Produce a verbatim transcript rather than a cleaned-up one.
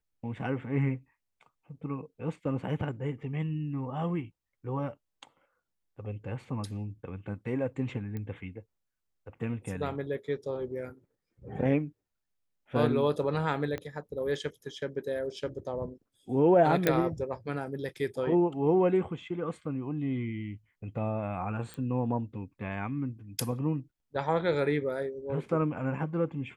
ومش عارف ايه. قلت له يا اسطى انا ساعتها اتضايقت منه قوي، اللي هو طب انت يا اسطى مجنون، طب انت انت ايه الاتنشن اللي انت فيه ده؟ طب بتعمل كده بس انا اعمل ليه؟ لك ايه طيب يعني؟ فاهم. اه اللي هو طب انا هعمل لك ايه حتى لو هي شافت الشاب بتاعي والشاب بتاع رامي؟ وهو يا انا عم ليه، كعبد الرحمن اعمل لك ايه طيب؟ وهو وهو ليه يخش لي اصلا يقول لي انت على اساس ان هو مامته وبتاع؟ يا عم انت أنت مجنون. ده حركه غريبه ايوه يا اسطى برضه. انا انا لحد دلوقتي مش